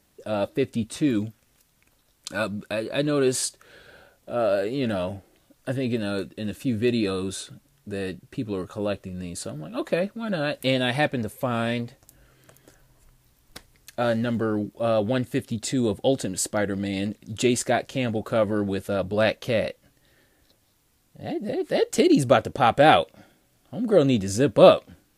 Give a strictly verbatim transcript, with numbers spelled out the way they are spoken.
uh, fifty-two, uh, I, I noticed, uh, you know, I think in a in a few videos that people are collecting these. So I'm like, okay, why not? And I happened to find uh, number uh, one fifty-two of Ultimate Spider-Man, J. Scott Campbell cover with a uh, Black Cat. That, that, that titty's about to pop out. Homegirl need to zip up.